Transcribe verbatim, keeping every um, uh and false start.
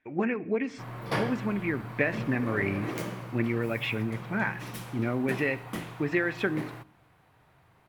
What what is what was one of your best memories when you were lecturing your class? You know, was it was there a certain